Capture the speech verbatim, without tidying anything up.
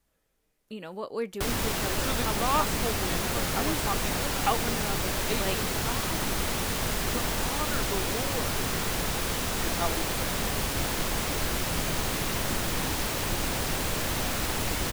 you know, what we're doing to each other. So the gospel is, I was talking out in another like, to honor the Lord is how we pray.